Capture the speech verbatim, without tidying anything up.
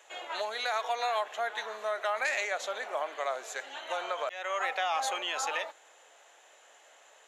মহিলাসকলৰ অৰ্থনৈতিক উন্নয়নৰ কাৰণে এই আঁচনি গ্ৰহণ কৰা হৈছে। ধন্যবাদ। এটা আঁচনি আছিলে